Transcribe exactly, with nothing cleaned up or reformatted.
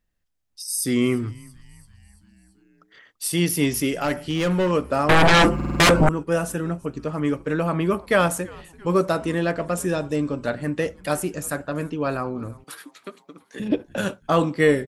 Sí, sí, sí, sí. Aquí en Bogotá uno, uno puede hacer unos poquitos amigos, pero los amigos que hace, Bogotá tiene la capacidad de encontrar gente casi exactamente igual a uno. Aunque